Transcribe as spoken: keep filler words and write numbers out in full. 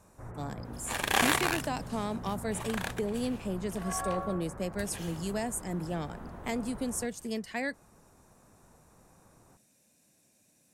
Lines. Newspapers dot com offers a billion pages of historical newspapers from the U S and beyond, and you can search the entire